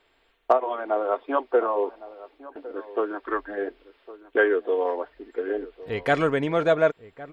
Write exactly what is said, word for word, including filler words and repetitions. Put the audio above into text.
algo de navegación, pero esto yo creo que, que ha ido todo bastante bien. Eh, Carlos, venimos de hablar... Eh, Carlos...